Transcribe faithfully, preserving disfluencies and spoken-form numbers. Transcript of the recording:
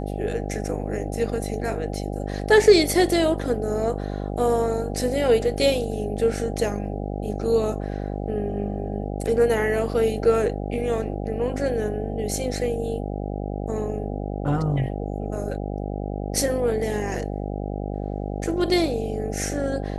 决这种人际和情感问题的。但是一切皆有可能。嗯，曾经有一个电影就是讲一个嗯一个男人和一个拥有人工智能女性声音嗯啊陷入了恋爱。这部电影是